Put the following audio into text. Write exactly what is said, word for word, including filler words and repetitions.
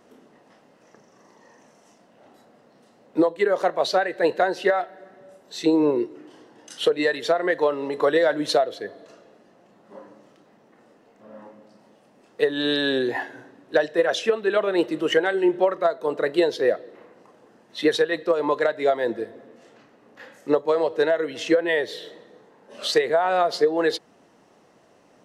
No quiero dejar pasar esta instancia sin solidarizarme con mi colega Luis Arce. El, la alteración del orden institucional no importa contra quién sea, si es electo democráticamente. No podemos tener visiones sesgadas según ese